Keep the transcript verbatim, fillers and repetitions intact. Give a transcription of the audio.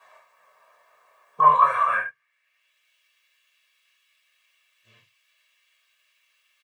あ、はいはい。